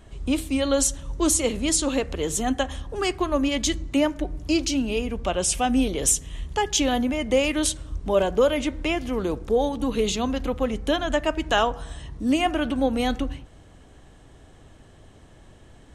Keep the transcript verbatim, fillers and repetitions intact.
e filas, o serviço representa uma economia de tempo e dinheiro para as famílias. Tatiane Medeiros, moradora de Pedro Leopoldo, região metropolitana da capital, lembra do momento